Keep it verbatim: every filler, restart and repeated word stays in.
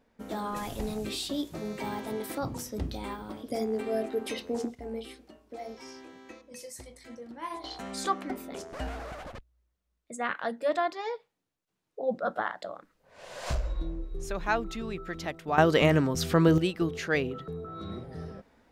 die, and then the sheep will die, then the fox would die. Then the world would just be a miserable place. Et ce serait très dommage. Stop and think. Is that a good idea or a bad one? So how do we protect wild animals from illegal trade?